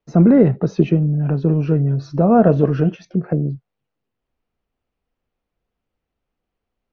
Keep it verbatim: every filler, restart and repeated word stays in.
Ассамблея по содержанию разоружения создала разоруженческий механизм.